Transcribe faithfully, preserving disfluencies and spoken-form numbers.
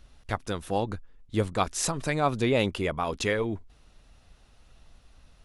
Captain Fogg, you've got something of the Yankee about you.